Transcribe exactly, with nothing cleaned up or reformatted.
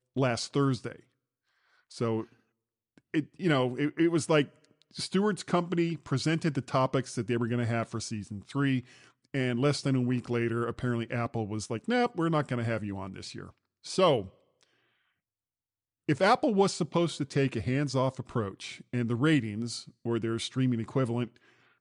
last Thursday. So it, you know, it, it was like Stewart's company presented the topics that they were going to have for season three. And less than a week later, apparently Apple was like, nope, we're not going to have you on this year. So if Apple was supposed to take a hands-off approach and the ratings, or their streaming equivalent,